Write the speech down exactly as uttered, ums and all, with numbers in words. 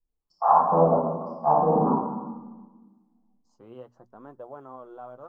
Ah, correcto, afirmado. Sí, exactamente. Bueno, la verdad